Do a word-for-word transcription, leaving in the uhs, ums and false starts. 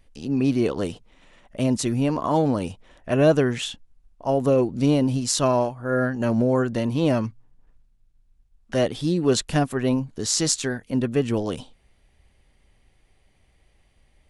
immediately, and to him only. At others, although then he saw her no more than him, that he was comforting the sister individually.